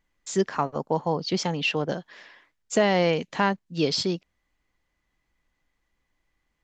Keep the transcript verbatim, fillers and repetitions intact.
思考了过后，就像你说的，在它也是一